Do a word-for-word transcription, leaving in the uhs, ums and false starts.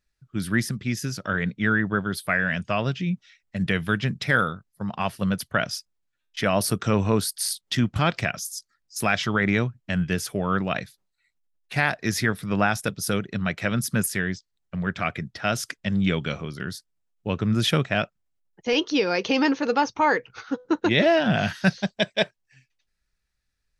whose recent pieces are in Erie Rivers Fire Anthology and Divergent Terror from Off Limits Press. She also co-hosts two podcasts, Slasher Radio and This Horror Life. Kat is here for the last episode in my Kevin Smith series, and we're talking Tusk and Yoga Hosers. Welcome to the show, Kat. Thank you. I came in for the best part. Yeah.